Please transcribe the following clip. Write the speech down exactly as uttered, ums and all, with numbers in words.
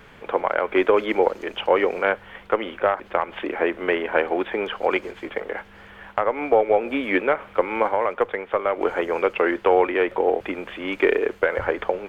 同埋有幾多醫務人員採用呢？咁而家暫時係未係好清楚呢件事情嘅。啊，咁往往醫院啦，咁可能急症室啦會係用得最多呢一個電子嘅病歷系統。